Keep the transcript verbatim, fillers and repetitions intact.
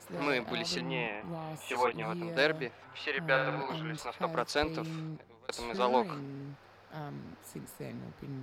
Мы были сильнее сегодня в этом дерби. Все ребята выложились на сто процентов. В этом и залог.